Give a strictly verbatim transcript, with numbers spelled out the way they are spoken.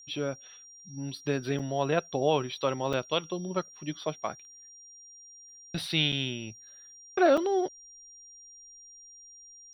uns desenhos mó aleatório, história mó aleatória, todo mundo vai confundir com o South Park. Assim, cara, eu não...